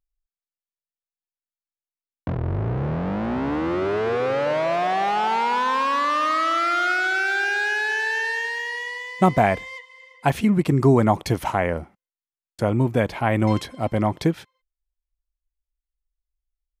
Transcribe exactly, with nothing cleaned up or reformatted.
Not bad. I feel we can go an octave higher. So I'll move that high note up an octave.